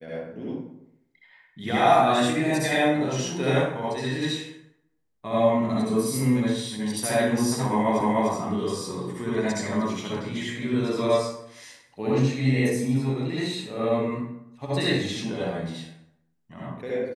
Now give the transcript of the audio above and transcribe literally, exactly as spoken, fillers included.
Ja, du? Ja, also ich spiele ganz gern äh, Shooter hauptsächlich. Ähm, ansonsten, wenn ich, wenn ich Zeit und Lust habe, auch mal, auch mal was anderes. Also früher ganz gerne mal so Strategiespiele oder sowas. Rollenspiele jetzt nie so wirklich. Ähm, hauptsächlich Shooter eigentlich. Ja. Okay.